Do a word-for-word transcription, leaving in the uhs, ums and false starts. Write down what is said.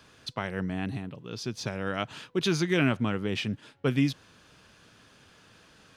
Spider-Man handle this, et cetera, which is a good enough motivation. But these